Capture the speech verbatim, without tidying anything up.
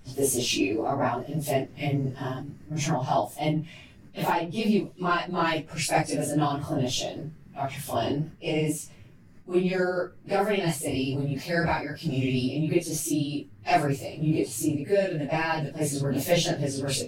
this issue around infant and um, maternal health. And if I give you my, my perspective as a non-clinician, Doctor Flynn, is when you're governing a city, when you care about your community and you get to see everything, you get to see the good and the bad, the places we're deficient, the places we're